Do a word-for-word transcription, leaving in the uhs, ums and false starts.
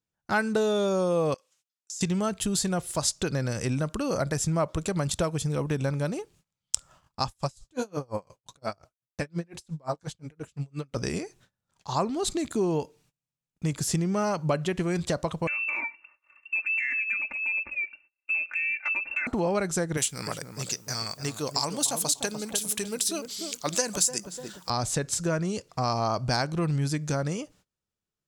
And cinema చూసిన first నేను వెళ్ళినప్పుడు అంటే సినిమా అప్పటికే మంచి టాక్ వచ్చింది కాబట్టి వెళ్ళాను, కానీ ఆ ఫస్ట్ ఒక టెన్ మినిట్స్ బాలకృష్ణ ఇంట్రొడక్షన్ ముందు ఉంటుంది. ఆల్మోస్ట్ నీకు నీకు సినిమా బడ్జెట్ ఇవ్వని చెప్పకపోతే ఓవర్ ఎగ్జాగరేషన్ అనమాట. నీకు ఆల్మోస్ట్ ఆ first ten minutes fifteen minutes అంతే అనిపిస్తుంది. ఆ సెట్స్ కానీ ఆ బ్యాక్గ్రౌండ్ మ్యూజిక్ కానీ